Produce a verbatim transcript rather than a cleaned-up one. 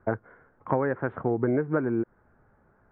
قويه فشخ. وبالنسبه لل